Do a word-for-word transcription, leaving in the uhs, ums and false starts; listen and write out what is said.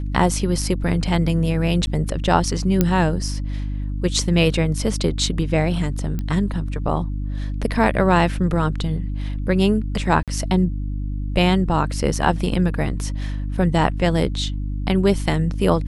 as he was superintending the arrangements of Joss's new house, which the Major insisted should be very handsome and comfortable. The cart arrived from Brompton, bringing the trucks and bandboxes of the immigrants from that village, and with them the old